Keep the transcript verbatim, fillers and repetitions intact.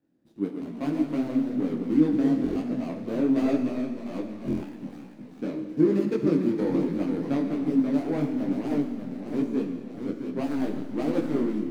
with funny friends where real men talk about their love of peace. So tune into Pussy Boys on the Celtic Network and like, listen, subscribe, write a